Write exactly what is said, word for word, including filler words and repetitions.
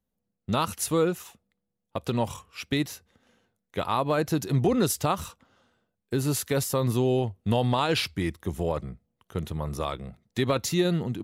nach zwölf, habt ihr noch spät gearbeitet. Im Bundestag ist es gestern so normal spät geworden, könnte man sagen. Debattieren und